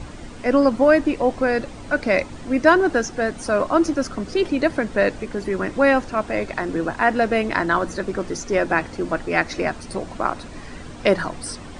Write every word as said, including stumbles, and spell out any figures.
It'll avoid the awkward, okay, we're done with this bit, so onto this completely different bit because we went way off topic and we were ad-libbing and now it's difficult to steer back to what we actually have to talk about. It helps.